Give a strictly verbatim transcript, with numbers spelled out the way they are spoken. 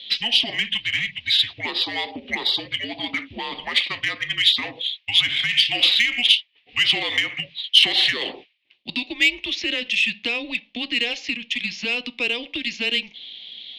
não somente o direito de circulação à população de modo adequado, mas também a diminuição dos efeitos nocivos do isolamento social. O documento será digital e poderá ser utilizado para autorizar a